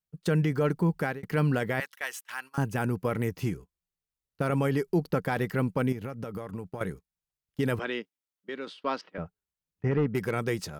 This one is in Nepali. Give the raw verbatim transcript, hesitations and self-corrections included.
चण्डीगढको कार्यक्रम लगायतका स्थानमा जानुपर्ने थियो, तर मैले उक्त कार्यक्रम पनि रद्द गर्नु पर्यो किनभने मेरो स्वास्थ्य धेरै बिग्रँदैछ।